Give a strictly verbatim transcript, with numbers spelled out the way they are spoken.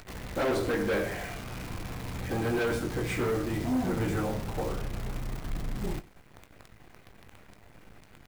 That was a big day. And then there's the picture of the divisional court.